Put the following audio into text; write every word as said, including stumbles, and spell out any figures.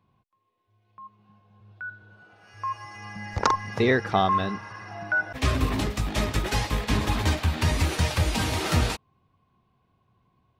Their comment.